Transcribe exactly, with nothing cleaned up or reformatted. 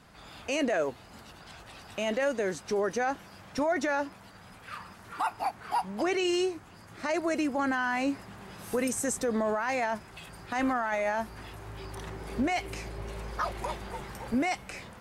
Ando. Ando, there's Georgia. Georgia. Woody. Hi, Woody One Eye. Woody's sister, Mariah. Hi, Mariah. Mick. Mick.